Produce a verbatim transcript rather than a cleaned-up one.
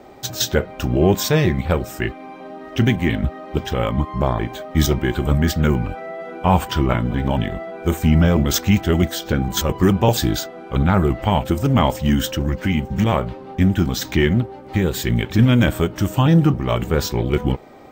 step towards saying healthy. To begin, the term bite is a bit of a misnomer. After landing on you, the female mosquito extends her proboscis, a narrow part of the mouth used to retrieve blood, into the skin, piercing it in an effort to find a blood vessel that will